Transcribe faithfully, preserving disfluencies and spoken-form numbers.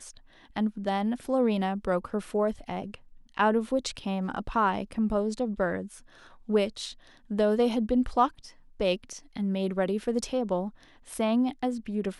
next, and then Florina broke her fourth egg, out of which came a pie composed of birds, which, though they had been plucked, baked, and made ready for the table, sang as beautifully